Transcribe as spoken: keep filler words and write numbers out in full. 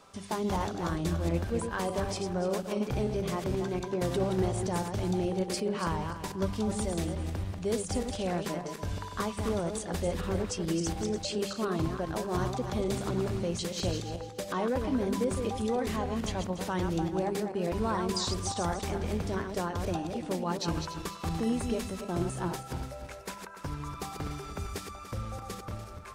To find that line where it was either too low and ended having a neckbeard or messed up and made it too high, looking silly. This took care of it. I feel it's a bit harder to use for your cheek line, but a lot depends on your face shape. I recommend this if you are having trouble finding where your beard lines should start and end. Dot dot. Thank you for watching. Please give the thumbs up.